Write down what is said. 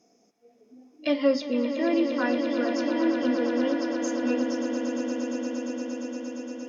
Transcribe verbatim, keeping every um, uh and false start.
It has been thirty-five presidents in the United States.